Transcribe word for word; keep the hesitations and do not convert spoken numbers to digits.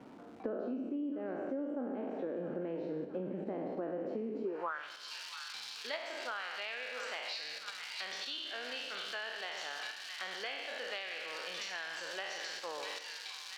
Don't you see there are still some extra information in percent whether two two one. Let's apply variable section and keep only from third letter and length of the variable in terms of letter to fold.